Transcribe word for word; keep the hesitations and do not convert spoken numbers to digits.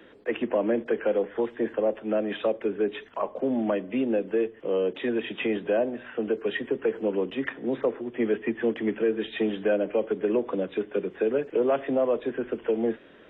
echipamente care au fost instalate în anii șaptezeci, acum mai bine de uh, cincizeci și cinci de ani, sunt depășite tehnologic. Nu s-au făcut investiții în ultimii treizeci și cinci de ani aproape deloc în aceste rețele. La finalul acestei săptămâni